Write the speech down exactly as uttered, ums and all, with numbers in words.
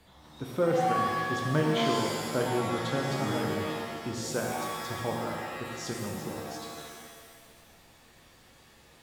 The first thing is make sure that your return to memory is set to hover if the signal is lost.